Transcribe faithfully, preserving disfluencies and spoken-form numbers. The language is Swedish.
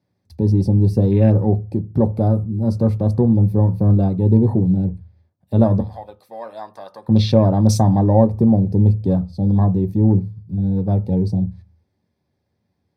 precis som du säger, och plocka den största stommen från, från lägre divisioner. Eller ja, de har väl kvar, jag antar att de kommer köra med samma lag till mångt och mycket som de hade i fjol, eh, verkar det som.